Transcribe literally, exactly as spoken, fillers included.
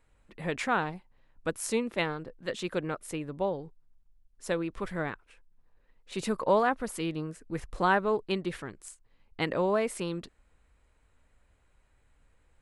her try, but soon found that she could not see the ball. So we put her out. She took all our proceedings with pliable indifference, and always seemed